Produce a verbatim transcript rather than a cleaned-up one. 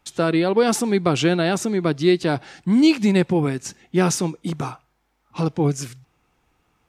starý, alebo ja som iba žena, ja som iba dieťa. Nikdy nepovedz, ja som iba. Ale povedz,